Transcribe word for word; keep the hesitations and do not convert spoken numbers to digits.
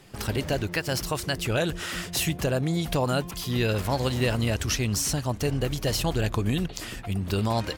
L'état de catastrophe naturelle suite à la mini-tornade qui, euh, vendredi dernier, a touché une cinquantaine d'habitations de la commune. Une demande